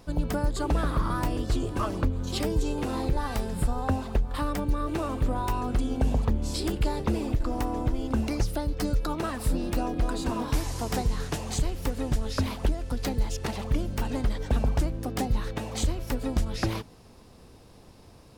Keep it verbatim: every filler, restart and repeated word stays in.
When you perch on my I G, I'm changing my life, oh. I'm a mama proud in it. She got me going. This friend took all my freedom. Cause I'm a big for Bella, straight for the one side. Good Coachella's got a deep banana. I'm a big for Bella, straight for the one side.